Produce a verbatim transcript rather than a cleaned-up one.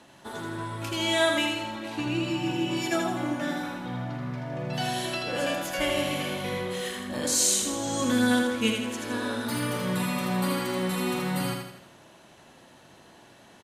pietà.